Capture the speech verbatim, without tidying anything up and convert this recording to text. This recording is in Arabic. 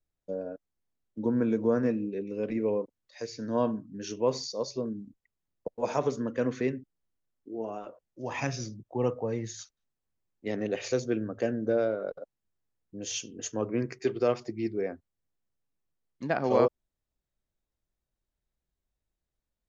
جم من الاجوان ال- الغريبه، تحس ان هو مش باص اصلا، هو حافظ مكانه فين و... وحاسس بالكوره كويس. يعني الاحساس بالمكان ده مش مش مهاجمين كتير بتعرف تجيده يعني. لا هو فهو